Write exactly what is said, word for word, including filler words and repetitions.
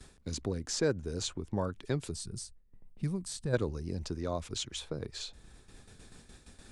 As Blake said this with marked emphasis, he looked steadily into the officer's face.